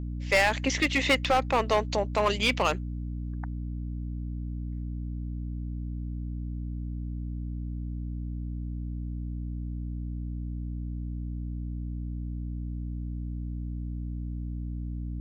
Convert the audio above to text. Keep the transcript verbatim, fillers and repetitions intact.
Faire. Qu'est-ce que tu fais toi pendant ton temps libre?